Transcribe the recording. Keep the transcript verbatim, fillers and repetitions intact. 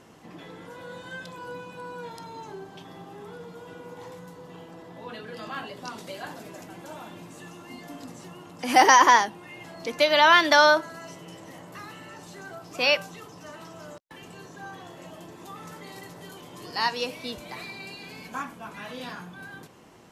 Pobre Bruno Mars, le estaban pegando mientras cantaban. Te estoy grabando. Sí. La viejita. Basta, María.